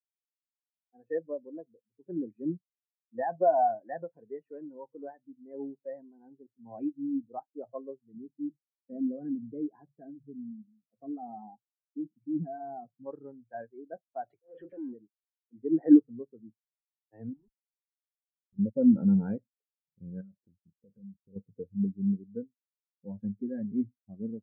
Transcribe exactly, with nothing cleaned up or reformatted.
انا شايف بقول لك بشوف ان الجيم لعبه لعبه فرديه شويه، ان هو كل واحد ليه دماغه فاهم. انا انزل في مواعيدي براحتي، اخلص دنيتي فاهم. لو انا متضايق حتى انزل اطلع بيتي فيها، اتمرن مش عارف ايه. بس فعشان كده بشوف ان الجيم حلو في النقطه دي، فاهمني؟ مثلا انا معاك. يعني انا كنت في فتره من الفترات كنت بحب الجيم جدا، وعشان كده يعني ايه هجرب